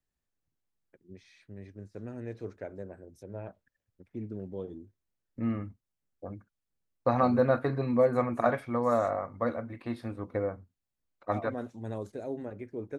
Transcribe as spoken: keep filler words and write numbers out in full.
مش مش بنسميها نتورك عندنا، احنا بنسميها فيلد موبايل. امم احنا فاهم؟ عندنا فيلد الموبايل زي ما انت عارف اللي هو موبايل ابلكيشنز وكده اه، عندنا. ما ما انا قلت اول ما جيت قلت